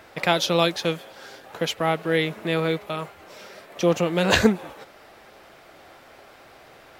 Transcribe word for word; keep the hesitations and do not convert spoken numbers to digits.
I catch the likes of Chris Bradbury, Neil Hooper, George McMillan.